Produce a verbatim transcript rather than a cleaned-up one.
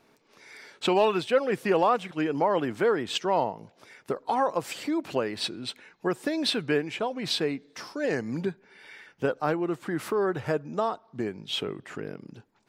So while it is generally theologically and morally very strong, there are a few places where things have been, shall we say, trimmed that I would have preferred had not been so trimmed.